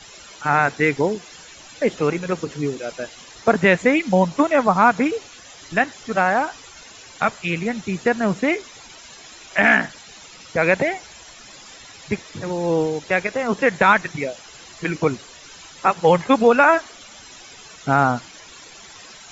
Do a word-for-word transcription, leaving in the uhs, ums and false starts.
हाँ देखो, स्टोरी में तो कुछ भी हो जाता है। पर जैसे ही मोन्टू ने वहां भी लंच चुराया, अब एलियन टीचर ने उसे क्या कहते हैं, दिक- वो क्या कहते हैं, उसे डांट दिया। बिल्कुल। अब मोन्टू बोला। हाँ।